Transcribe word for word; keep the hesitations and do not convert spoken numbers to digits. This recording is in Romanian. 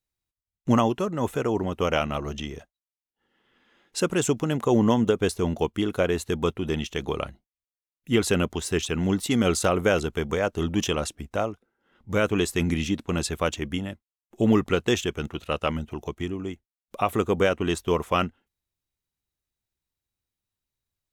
Un autor ne oferă următoarea analogie. Să presupunem că un om dă peste un copil care este bătut de niște golani. El se năpustește în mulțime, îl salvează pe băiat, îl duce la spital, băiatul este îngrijit până se face bine, omul plătește pentru tratamentul copilului, află că băiatul este orfan